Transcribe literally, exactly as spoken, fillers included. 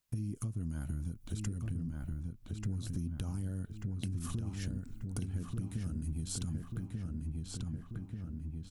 The other matter that disturbed him matter that was the dire inflation that had begun in his stomach. Begun in his stomach. Begun in his